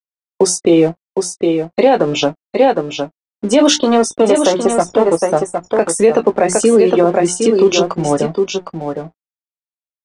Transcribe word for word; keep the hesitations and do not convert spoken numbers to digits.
Успею, успею. Рядом же, рядом же. Девушки не успели Девушки сойти, не с автобуса, сойти с автобуса, как Света попросила ее отвезти тут же к морю.